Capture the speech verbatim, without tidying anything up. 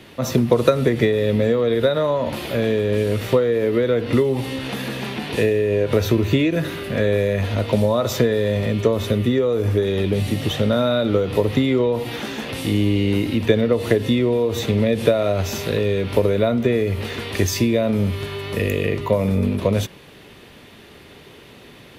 Lo más importante que me dio Belgrano eh, fue ver al club eh, resurgir, eh, acomodarse en todo sentido, desde lo institucional, lo deportivo, y, y tener objetivos y metas eh, por delante que sigan eh, con, con eso.